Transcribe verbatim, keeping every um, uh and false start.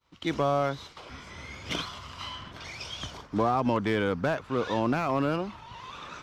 Thank you, boys. Boy, I almost did a backflip on that one, didn't I?